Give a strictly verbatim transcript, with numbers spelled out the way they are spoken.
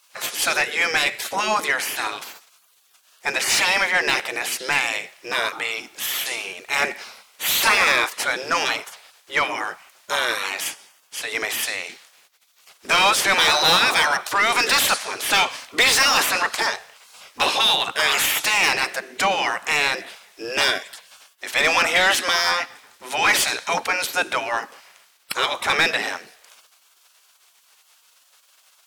so that you may clothe yourself, and the shame of your nakedness may not be seen, and salve to anoint your eyes, so you may see. Those whom I love, I reprove and discipline, so be zealous and repent. Behold, I stand at the door and knock. If anyone hears my voice and opens the door, I will come into him